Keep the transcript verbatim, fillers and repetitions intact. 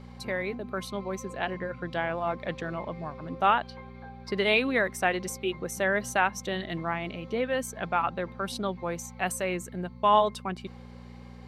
Terry, the Personal Voices editor for Dialogue, a Journal of Mormon Thought. Today, we are excited to speak with Sarah Safston and Ryan A. Davis about their personal voice essays in the fall twenty